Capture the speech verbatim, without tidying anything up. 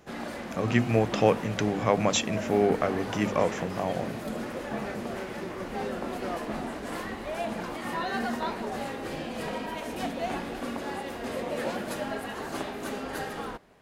I'll give more thought into how much info I will give out from now on.